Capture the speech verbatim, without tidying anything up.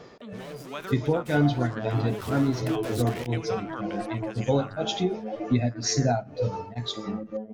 Before guns were invented, armies had to resort to bullets. If a bullet touched you, you had to sit out until the next one.